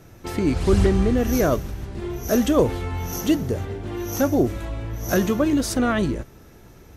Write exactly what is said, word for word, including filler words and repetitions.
في كل من الرياض، الجوف، جدة، تبوك، الجبيل الصناعية.